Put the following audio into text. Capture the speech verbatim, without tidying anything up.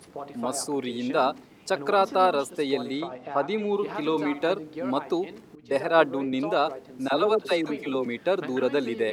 ಮಸ್ಸೂರಿಯಿಂದ ಚಕ್ರಾತಾ ರಸ್ತೆಯಲ್ಲಿ ಹದಿಮೂರು ಕಿಲೋಮೀಟರ್ ಮತ್ತು ಡೆಹ್ರಾಡೂನ್ನಿಂದ ನಲವತ್ತೈದು ಕಿಲೋಮೀಟರ್ ದೂರದಲ್ಲಿದೆ.